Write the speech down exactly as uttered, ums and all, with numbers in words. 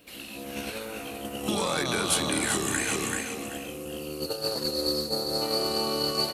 Why doesn't he hurry, hurry?